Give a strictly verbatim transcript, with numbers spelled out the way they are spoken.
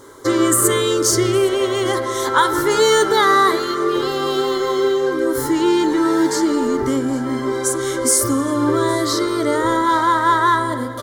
De sentir a vida em mim, o Filho de Deus, estou a gerar.